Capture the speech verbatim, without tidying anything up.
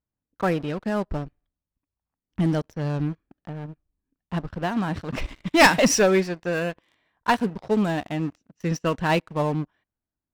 kan je die ook helpen. En dat um, uh, heb ik gedaan eigenlijk. Ja. En zo is het uh, eigenlijk begonnen. En sinds dat hij kwam,